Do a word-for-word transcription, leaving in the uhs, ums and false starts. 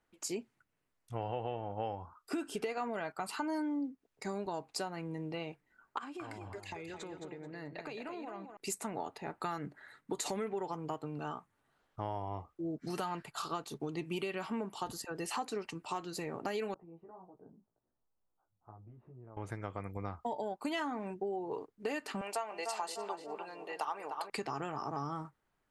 있지. 어, 어, 어. 그 기대감을 약간 사는 경우가 없지 않아 있는데 아예 그걸 다 알려줘 버리면은 약간 이런 거랑 비슷한 것 같아. 약간 뭐 점을 보러 간다든가 어, 뭐 무당한테 가가지고 내 미래를 한번 봐주세요. 내 사주를 좀 봐주세요. 나 이런 거 되게 싫어하거든. 아, 미신이라고 생각하는구나. 어, 어, 그냥 뭐 내 당장 내 자신도 모르는데 남이 어떻게 나를 알아.